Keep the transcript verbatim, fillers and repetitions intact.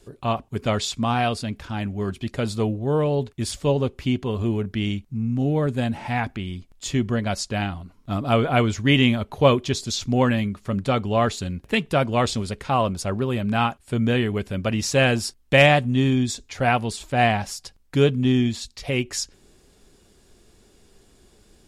up with our smiles and kind words, because the world is full of people who would be more than happy to bring us down. Um, I, I was reading a quote just this morning from Doug Larson. I think Doug Larson was a columnist. I really am not familiar with him, but he says, "Bad news travels fast. Good news takes